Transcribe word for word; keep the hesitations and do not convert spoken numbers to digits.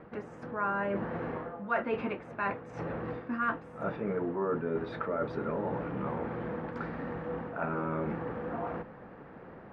describe what they could expect, perhaps? I think the word uh, describes it all, you know. Um,